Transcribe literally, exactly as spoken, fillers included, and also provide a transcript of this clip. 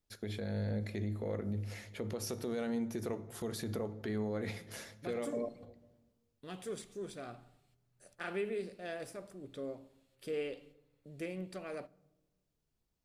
c'è che ricordi. Ci ho passato veramente troppo, forse troppe ore, Ma tu, però ma tu scusa, avevi eh, saputo che dentro alla